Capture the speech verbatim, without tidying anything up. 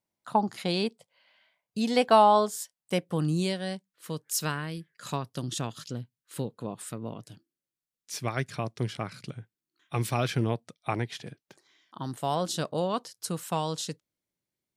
konkret illegales Deponieren von zwei Kartonschachteln vorgeworfen worden. Zwei Kartonschachteln? Am falschen Ort angestellt? Am falschen Ort, zur falschen